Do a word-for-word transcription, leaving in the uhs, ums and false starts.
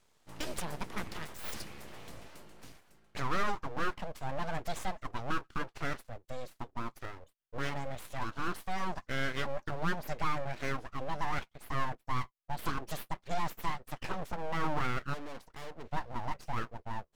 Enjoy the podcast. Hello and welcome to another edition of the Lab Podcast with D's Football Times. My name is Stuart Hartsfield, uh, and, and once again we have another episode that, that sort of just appears to, to come from nowhere, almost out of the blue, literally out of the blue.